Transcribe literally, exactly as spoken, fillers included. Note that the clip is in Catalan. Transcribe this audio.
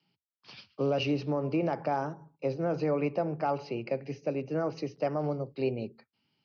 La gismondina K és una zeolita amb calci que cristal·litza en el sistema monoclínic.